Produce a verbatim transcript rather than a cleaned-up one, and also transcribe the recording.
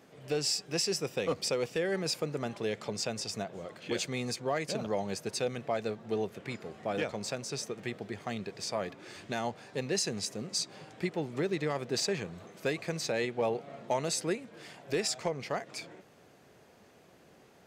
There's, this is the thing. Oh. So Ethereum is fundamentally a consensus network, yeah. which means right yeah. and wrong is determined by the will of the people, by the yeah. consensus that the people behind it decide. Now, in this instance, people really do have a decision. They can say, well, honestly, this contract